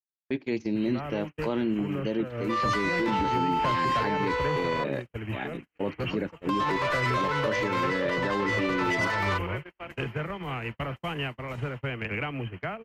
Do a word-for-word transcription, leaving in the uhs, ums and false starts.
فكرة إن أنت Claro, un تقارن unos مدرب eh, تاريخي زي فيرجسون عن estadísticas que dan حجمة prensa y آه، televisión يعني بطولات no كتيرة son في تاريخه ثلاثة عشر دوري محلي. Desde Roma y para España, para la C R F M, el gran musical.